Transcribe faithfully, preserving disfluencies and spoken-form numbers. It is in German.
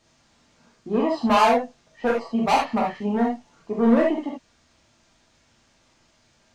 Jedes Mal schätzt die Waschmaschine die benötigte